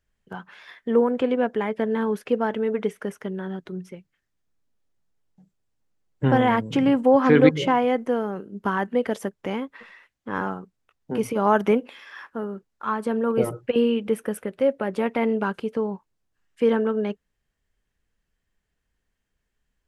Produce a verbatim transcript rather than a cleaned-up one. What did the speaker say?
Loan के लिए भी अप्लाई करना है, उसके बारे में भी डिस्कस करना था तुमसे। पर एक्चुअली हम्म। वो हम फिर भी। लोग शायद अ, बाद में कर सकते हैं, अ, हम्म। किसी और दिन। अ, आज हम लोग इस हाँ। पे ही डिस्कस करते हैं, बजट एंड बाकी तो फिर हम लोग नेक्स्ट